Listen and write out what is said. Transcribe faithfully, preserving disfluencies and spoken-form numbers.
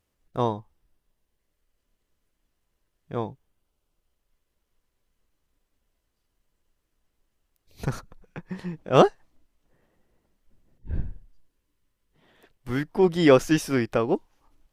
어, 어. 어? 물고기였을 수도 있다고?